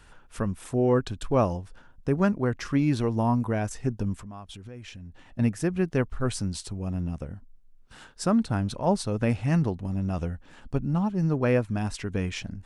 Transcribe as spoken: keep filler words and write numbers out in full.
From four to twelve, they went where trees or long grass hid them from observation, and exhibited their persons to one another. Sometimes also they handled one another, but not in the way of masturbation,